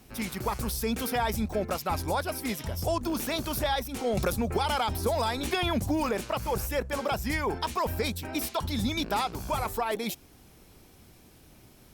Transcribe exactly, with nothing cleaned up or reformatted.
de quatrocentos reais em compras nas lojas físicas ou duzentos reais em compras no Guararapes Online, ganhe um cooler pra torcer pelo Brasil. Aproveite, estoque limitado. Guara Friday.